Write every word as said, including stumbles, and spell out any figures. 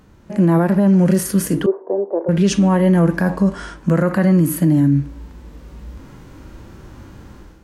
nabarmen murriztu zituzten terrorismoaren aurkako borrokaren izenean.